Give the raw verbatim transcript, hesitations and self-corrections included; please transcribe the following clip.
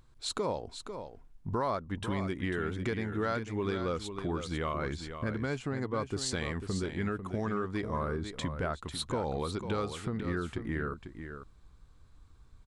Skull. Skull. Broad between Broad the ears, between the getting ears, gradually, getting gradually less towards less the eyes, the eyes, and measuring, and about, measuring the same about the from the inner from corner the inner of the eyes to back of skull, as it does from ear to ear.